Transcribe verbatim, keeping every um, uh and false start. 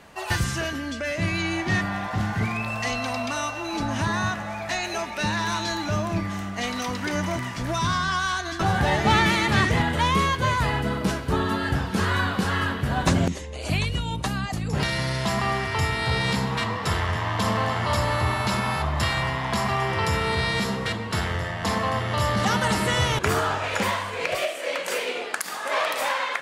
Listen, baby, ain't no mountain high, ain't no valley low, ain't no river wide and no ain't nobody. Y'all better sing.